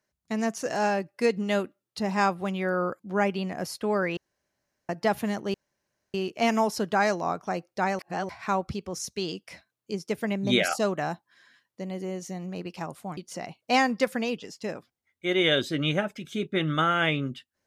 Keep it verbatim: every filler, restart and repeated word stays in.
And that's a good note to have when you're writing a story. Uh, definitely. And also dialogue, like dialogue, how people speak is different in Minnesota yeah. than it is in maybe California, you'd say. And different ages too. It is. And you have to keep in mind